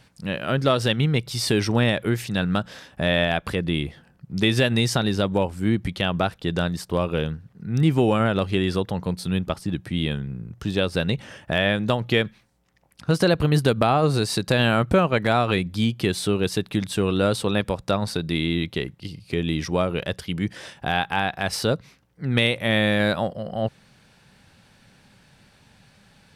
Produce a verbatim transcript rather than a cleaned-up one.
un de leurs amis, mais qui se joint à eux finalement euh, après des, des années sans les avoir vus, et puis qui embarque dans l'histoire euh, niveau un, alors que les autres ont continué une partie depuis euh, plusieurs années. Euh, donc... Euh, Ça, c'était la prémisse de base. C'était un peu un regard geek sur cette culture-là, sur l'importance des, que, que les joueurs attribuent à, à, à ça. Mais euh, on... on